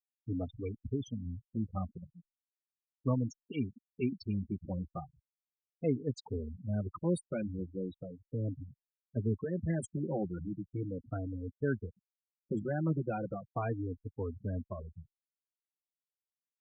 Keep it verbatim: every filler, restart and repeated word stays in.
We must wait patiently and confidently. Romans eight, eighteen through twenty-five. Hey, it's cool. I have a close friend who was raised by his family. As his grandparents grew older, he became their primary caregiver. His grandmother died about five years before his grandfather died.